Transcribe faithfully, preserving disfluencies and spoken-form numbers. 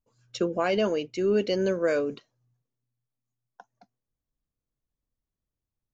to why don't we do it in the road?